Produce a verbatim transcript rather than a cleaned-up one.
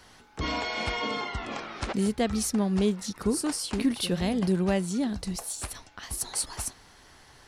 Les établissements médicaux, sociaux, culturels, de loisirs de six ans à cent soixante.